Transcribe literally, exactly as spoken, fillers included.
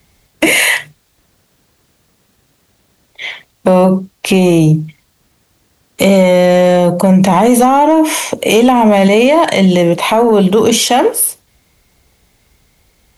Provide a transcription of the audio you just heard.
اوكي. آه كنت عايزة اعرف ايه العملية اللي بتحول ضوء الشمس